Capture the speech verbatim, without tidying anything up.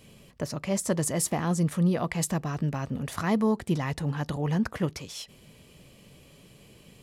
Das Orchester des S W R Sinfonieorchester Baden-Baden und Freiburg, die Leitung hat Roland Kluttig.